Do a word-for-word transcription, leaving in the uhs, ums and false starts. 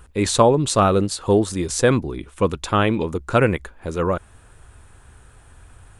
A solemn silence holds the assembly, for the time of the Quranic has arrived.